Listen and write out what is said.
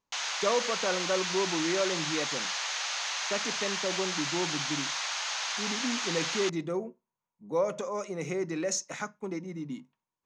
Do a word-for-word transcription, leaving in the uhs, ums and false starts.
Cawpatal ngal gobo wiyole ngiyaten tati pentagon ɗi gobo giri ɗiɗi ɗi ina keedi dow goto o ina heedi les e hakkunde ɗiɗi ɗi